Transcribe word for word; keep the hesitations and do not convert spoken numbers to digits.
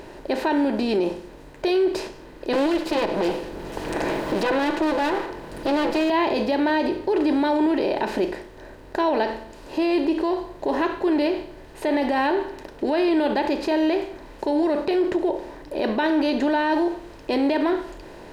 e fannu diine tengti e multirɗe. Jama Touba ina jeeya e jamaaji ɓurdi mawnude e Afrique. Kaolack heedi ko ko hakkunde Sénégal wayno date celle ko wuro tengtuko e bange julaagu e ndema